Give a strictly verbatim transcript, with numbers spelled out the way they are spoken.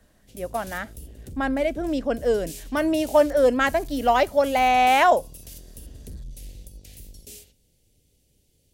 เดี๋ยวก่อนนะมันไม่ได้เพิ่งมีคนอื่นมันมีคนอื่นมาตั้งกี่ร้อยคนแล้ว